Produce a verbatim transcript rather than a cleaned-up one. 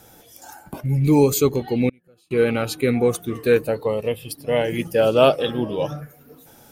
Mundu osoko komunikazioen azken bost urteetako erregistroa egitea da helburua.